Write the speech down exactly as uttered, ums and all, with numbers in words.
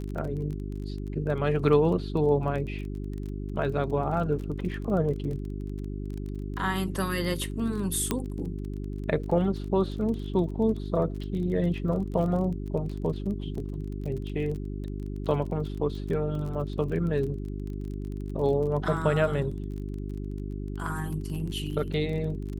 Aí, se quiser mais grosso ou mais, mais aguado, tu que escolhe aqui. Ah, então ele é tipo um suco? É como se fosse um suco, só que a gente não toma como se fosse um suco. A gente toma como se fosse uma sobremesa. Ou um acompanhamento. Ah, ah entendi. Só que